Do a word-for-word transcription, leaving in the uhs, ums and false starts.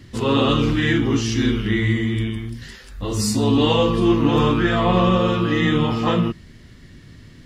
فأغلب الشرير. الصلاة الرابعة ليوحنا